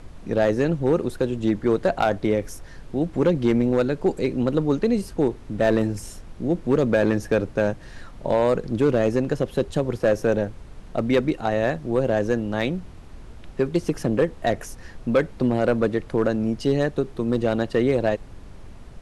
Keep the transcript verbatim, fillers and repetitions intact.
Ryzen four उसका जो GPU होता है आरटीएक्स, वो पूरा गेमिंग वाला को एक मतलब बोलते हैं ना जिसको बैलेंस, वो पूरा बैलेंस करता है। और जो राइजन का सबसे अच्छा प्रोसेसर है अभी अभी आया है वो है Ryzen nine fifty six hundred x. But तुम्हारा बजट थोड़ा नीचे है तो तुम्हें जाना चाहिए